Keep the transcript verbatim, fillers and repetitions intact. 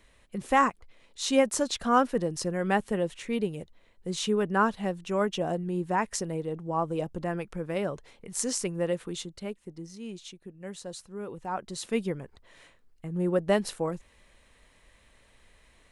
In fact, she had such confidence in her method of treating it that she would not have Georgia and me vaccinated while the epidemic prevailed, insisting that if we should take the disease, she could nurse us through it without disfigurement, and we would thenceforth